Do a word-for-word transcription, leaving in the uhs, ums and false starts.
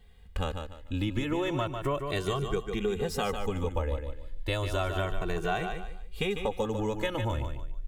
লিবেৰ'ই মাত্ৰ এজন ব্যক্তিলৈহে চাৰ্ভ কৰিব পাৰে। তেওঁ যাৰ যাৰ ফালে যায় সেই সকলোবোৰকে নহয়।